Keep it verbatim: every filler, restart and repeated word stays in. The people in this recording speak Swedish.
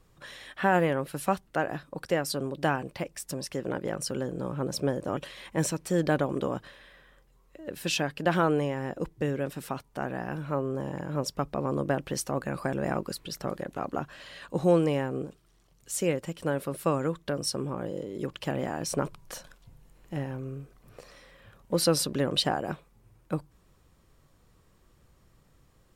Här är de författare och det är alltså en modern text som är skriven av Jens Olin och Hannes Mejdal. En satir där de då försöker, där han är uppburen författare, han, hans pappa var Nobelpristagare, själv är Augustpristagare, bla bla. Och hon är en serietecknare från förorten som har gjort karriär snabbt. Um, och sen så blir de kära.